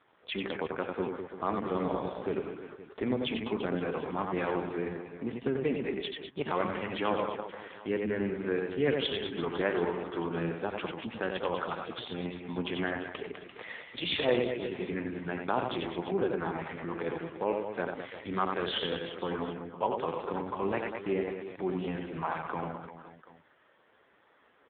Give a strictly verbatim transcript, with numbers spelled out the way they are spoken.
Ćwiczę podcastu Pan Bruno o stylu. W tym odcinku będę rozmawiał z mister Vintage, Michałem Kędziorą, jednym z pierwszych blogerów, który zaczął pisać o klasycznej modzie męskiej. Dzisiaj jest jednym z najbardziej w ogóle znanych blogerów w Polsce i ma też swoją autorską kolekcję wspólnie z marką